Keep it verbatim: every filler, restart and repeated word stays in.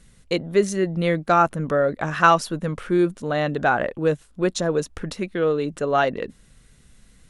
It visited near Gothenburg a house with improved land about it, with which I was particularly delighted.